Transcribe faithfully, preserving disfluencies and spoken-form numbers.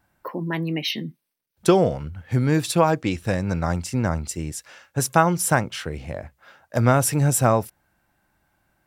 called Manumission. Dawn, who moved to Ibiza in the nineteen nineties, has found sanctuary here, immersing herself